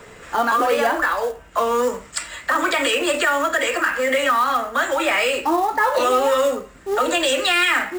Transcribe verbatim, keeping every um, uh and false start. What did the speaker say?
Ờ mặt mày giống đậu. Ừ. Tao không có trang điểm gì hết trơn á, tao để cái mặt kia đi rồi, mới ngủ dậy. Ồ tao vậy. Ừ. Đừng trang điểm nha.